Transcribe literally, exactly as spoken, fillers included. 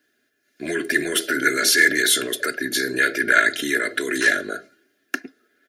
Molti mostri della serie sono stati disegnati da Akira Toriyama.